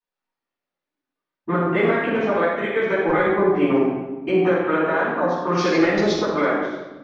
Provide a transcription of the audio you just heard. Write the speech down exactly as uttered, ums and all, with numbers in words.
Manté màquines elèctriques de corrent continu, interpretant els procediments establerts.